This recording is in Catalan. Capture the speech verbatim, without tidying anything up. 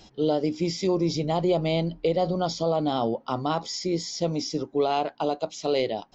L'edifici originàriament era d'una sola nau, amb absis semicircular a la capçalera.